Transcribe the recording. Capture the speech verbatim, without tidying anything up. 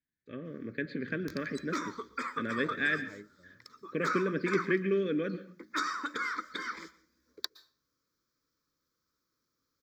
اه ما كانش بيخلي صلاح يتنفس. انا بقيت قاعد الكرة كل ما تيجي في رجله الواد